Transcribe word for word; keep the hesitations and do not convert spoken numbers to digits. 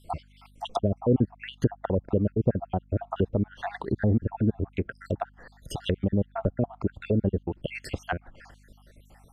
Ja on työkalut, ja me usein päästä myös ihan ihmisen onnellisuuskikkalta, se menee tätä onnellisuutta itsessään.